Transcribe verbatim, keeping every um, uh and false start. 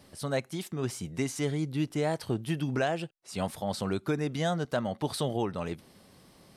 son actif, mais aussi des séries, du théâtre, du doublage. Si en France on le connaît bien, notamment pour son rôle dans les